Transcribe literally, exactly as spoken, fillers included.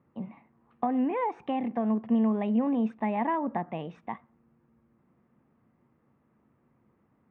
on myös kertonut minulle junista ja rautateistä.